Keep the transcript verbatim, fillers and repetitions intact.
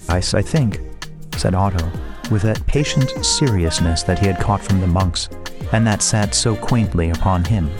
Ice, I think, said Otto, with that patient seriousness that he had caught from the monks, and that sat so quaintly upon him.